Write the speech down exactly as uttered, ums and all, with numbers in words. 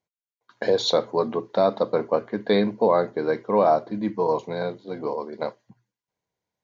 Essa fu adottata per qualche tempo anche dai croati di Bosnia Erzegovina.